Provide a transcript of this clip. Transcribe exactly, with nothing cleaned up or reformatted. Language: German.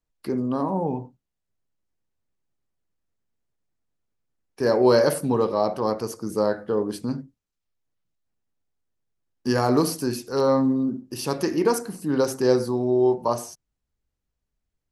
Genau. Der O R F-Moderator hat das gesagt, glaube ich, ne? Ja, lustig. Ähm, ich hatte eh das Gefühl, dass der so was